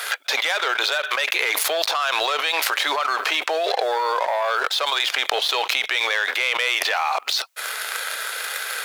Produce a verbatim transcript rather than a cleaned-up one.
Together, does that make a full-time living for two hundred people, or are some of these people still keeping their game A jobs?